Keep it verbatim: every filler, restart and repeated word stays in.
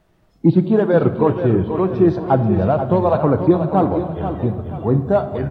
Y si quiere ver coches, coches, admirará toda la colección Talbot, el ciento cincuenta, el